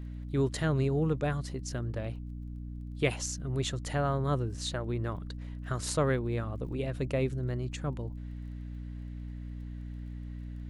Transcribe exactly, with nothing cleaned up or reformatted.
You will tell me all about it some day. Yes, and we shall tell our mothers, shall we not, how sorry we are that we ever gave them any trouble.